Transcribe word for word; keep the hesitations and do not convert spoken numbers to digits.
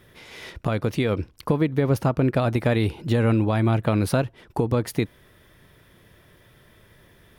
भएको थियो। कोभिड व्यवस्थापनका अधिकारी जेरोन वाइमारका अनुसार कोभ्याक्स